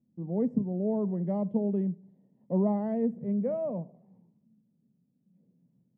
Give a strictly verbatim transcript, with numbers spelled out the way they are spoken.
The voice of the Lord when God told him, arise and go.